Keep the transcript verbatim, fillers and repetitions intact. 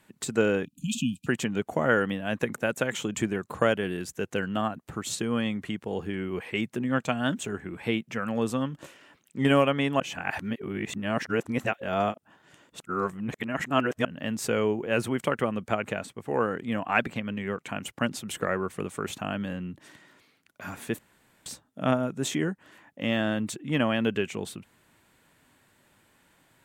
To the Christians preaching to the choir, I mean, I think that's actually to their credit, is that they're not pursuing people who hate the New York Times or who hate journalism. You know what I mean? Like, and so, as we've talked about on the podcast before, you know, I became a New York Times print subscriber for the first time in uh, fifty uh, this year, and you know, and a digital subscriber.